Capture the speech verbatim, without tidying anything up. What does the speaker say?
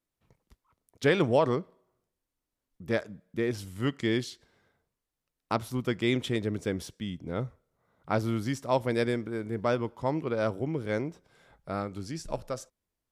Jalen Waddle, der, der ist wirklich absoluter Gamechanger mit seinem Speed, ne? Also du siehst auch, wenn er den, den Ball bekommt oder er rumrennt, äh, du siehst auch, dass